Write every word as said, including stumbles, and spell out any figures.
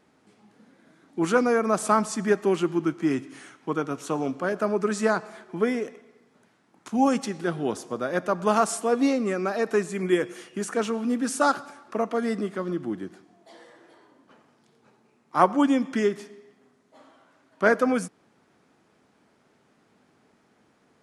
Уже, наверное, сам себе тоже буду петь вот этот псалом. Поэтому, друзья, вы пойте для Господа. Это благословение на этой земле. И скажу, в небесах проповедников не будет. А будем петь. Поэтому